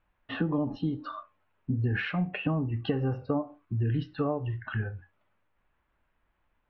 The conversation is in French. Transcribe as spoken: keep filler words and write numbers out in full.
Second titre de champion du Kazakhstan de l'histoire du club.